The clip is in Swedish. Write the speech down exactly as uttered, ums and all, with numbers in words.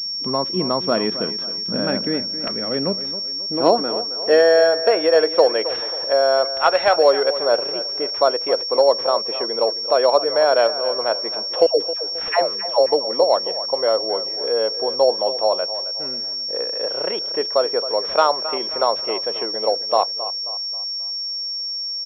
Utomlands innan Sverige är slut. Det märker vi. Ja, vi har ju något. något ja. med eh, Beijer Electronics. Eh, ja, det här var ju ett sånt här riktigt kvalitetsbolag fram till tjugohundraåtta. Jag hade ju med det, de här liksom topp femton bolag, kommer jag ihåg, eh, på noll noll-talet. Mm. Eh, riktigt kvalitetsbolag fram till finanskrisen tjugohundraåtta.